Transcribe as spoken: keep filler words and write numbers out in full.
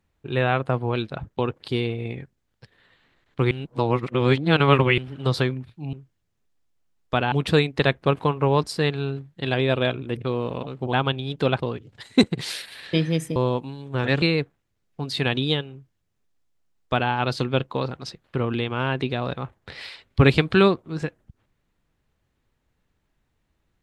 le da hartas vueltas, porque, porque no, lo- yo no, me lo- no soy m- para mucho de interactuar con robots en, en la vida real. De hecho, como la manito, las odio. Sí, sí, sí. O, mm, a ver qué funcionarían para resolver cosas, no sé, problemáticas o demás. Por ejemplo, o sea,